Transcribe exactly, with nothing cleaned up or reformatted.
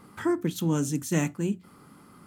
purpose was exactly